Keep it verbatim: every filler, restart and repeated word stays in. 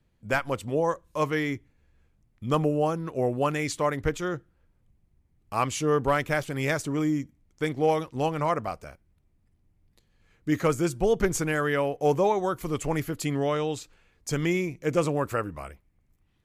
that much more of a number one or one A starting pitcher, I'm sure Brian Cashman, he has to really think long, long and hard about that. Because this bullpen scenario, although it worked for the twenty fifteen Royals, to me, it doesn't work for everybody.